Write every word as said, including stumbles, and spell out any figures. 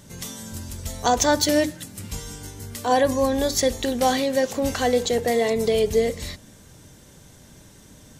Atatürk, Arıburnu, Settülbahi ve Kumkale cephelerindeydi.